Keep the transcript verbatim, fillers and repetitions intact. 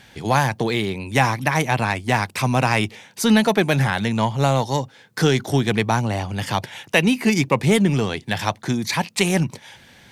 ว่าตัวเองอยากได้อะไรอยากทำอะไรซึ่งนั่นก็เป็นปัญหาหนึ่งเนาะแล้วเราก็เคยคุยกันไปบ้างแล้วนะครับแต่นี่คืออีกประเภทหนึ่งเลยนะครับคือชัดเจน